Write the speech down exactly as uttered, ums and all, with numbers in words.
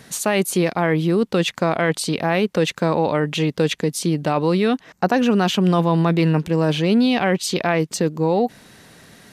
сайте ар ю точка эр ти ай точка орг точка ти дабл ю, а также в нашем новом мобильном приложении ар ти ай to go.